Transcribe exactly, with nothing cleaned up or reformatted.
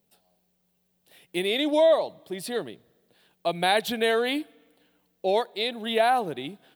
In any world, please hear me, imaginary or in reality,